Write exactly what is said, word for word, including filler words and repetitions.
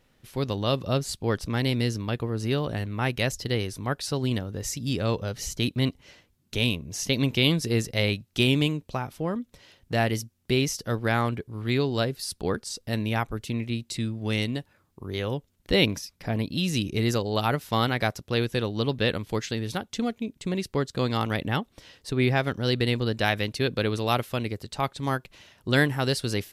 For the love of sports, my name is Michael Rosile, and my guest today is Mark Salino, the C E O of Statement Games. Statement Games is a gaming platform that is based around real-life sports and the opportunity to win real things. Kind of easy. It is a lot of fun. I got to play with it a little bit. Unfortunately, there's not too much, too many sports going on right now, so we haven't really been able to dive into it, but it was a lot of fun to get to talk to Mark, learn how this was a